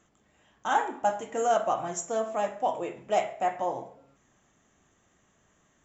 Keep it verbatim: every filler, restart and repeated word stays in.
I'm particular about my Stir Fry Pork with Black Pepper